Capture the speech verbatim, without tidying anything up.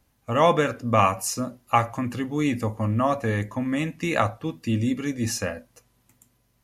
Robert Butts ha contribuito con note e commenti a tutti i libri di Seth.